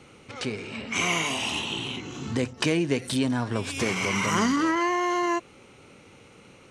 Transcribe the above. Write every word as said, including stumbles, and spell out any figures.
¿Qué? ¿De qué y de quién habla usted, don Domingo?